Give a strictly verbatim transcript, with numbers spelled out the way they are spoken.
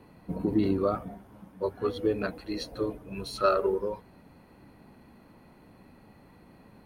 wo kubiba wakozwe na Kristo, umusaruro